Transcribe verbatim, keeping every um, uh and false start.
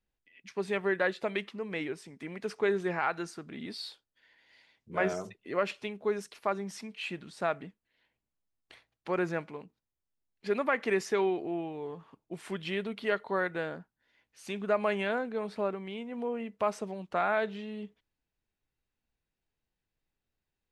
Tipo assim, a verdade tá meio que no meio, assim. Tem muitas coisas erradas sobre isso, mas É. eu acho que tem coisas que fazem sentido, sabe? Por exemplo, você não vai querer ser o, o, o fudido que acorda cinco da manhã, ganha um salário mínimo e passa vontade.